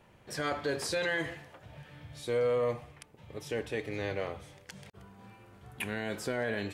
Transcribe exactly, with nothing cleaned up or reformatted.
top dead center, so let's start taking that off. Alright, sorry I didn't